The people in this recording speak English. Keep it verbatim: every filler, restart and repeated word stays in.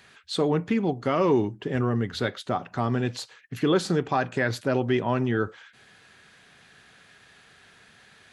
So when people go to interim execs dot com, and it's, if you listen to the podcast, that'll be on your